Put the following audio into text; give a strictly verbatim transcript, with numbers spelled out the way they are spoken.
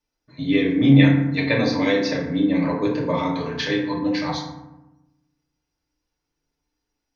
Є вміння, яке називається вмінням робити багато речей одночасно.